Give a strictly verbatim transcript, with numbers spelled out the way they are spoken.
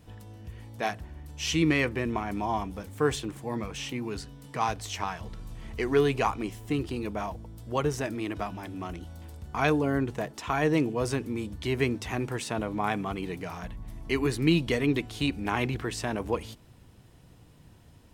that she may have been my mom, but first and foremost, she was God's child. It really got me thinking about, what does that mean about my money? I learned that tithing wasn't me giving ten percent of my money to God. It was me getting to keep ninety percent of what he